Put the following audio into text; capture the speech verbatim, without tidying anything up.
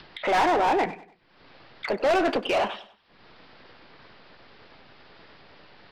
Claro, vale. Con todo lo que tú quieras.